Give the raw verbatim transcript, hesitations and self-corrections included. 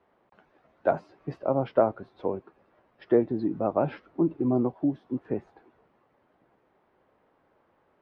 Das ist aber starkes Zeug, stellte sie überrascht und immer noch hustend fest.